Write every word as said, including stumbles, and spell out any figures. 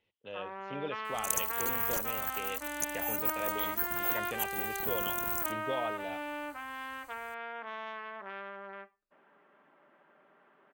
ehm, singole squadre con un torneo che che appunto sarebbe il il campionato dove sono il gol